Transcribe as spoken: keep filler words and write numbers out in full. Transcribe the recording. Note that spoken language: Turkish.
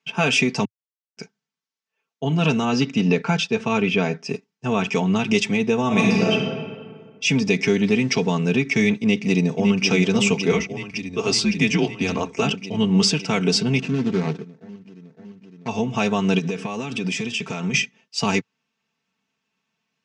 Her şey tamamdı. Onlara nazik dille kaç defa rica etti. Ne var ki onlar geçmeye devam ettiler. Şimdi de köylülerin çobanları köyün ineklerini onun çayırına sokuyor, dahası gece otlayan atlar onun mısır tarlasının içine duruyordu. Pahom hayvanları defalarca dışarı çıkarmış, sahip